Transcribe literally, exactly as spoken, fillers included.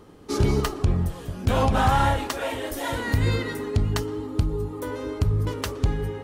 Nobody greater than you.